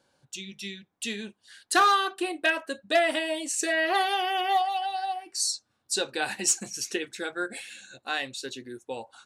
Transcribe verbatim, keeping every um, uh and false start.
Do, do, do. Talking about the basics. What's up, guys? This is Dave Trevor. I am such a goofball.